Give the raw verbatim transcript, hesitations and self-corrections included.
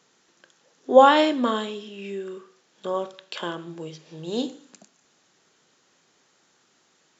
Why might you not come with me?